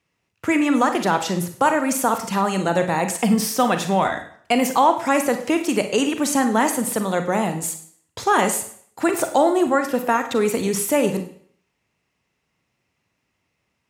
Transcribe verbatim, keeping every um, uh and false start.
premium luggage options, buttery soft Italian leather bags, and so much more. And is all priced at fifty to eighty percent less than similar brands. Plus, Quince only works with factories that use safe and